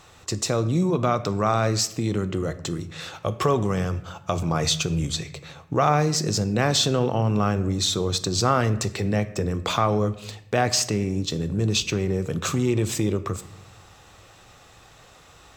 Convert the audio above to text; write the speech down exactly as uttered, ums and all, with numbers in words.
to tell you about the Rise Theater Directory, a program of Maestro Music. Rise is a national online resource designed to connect and empower backstage and administrative and creative theater professionals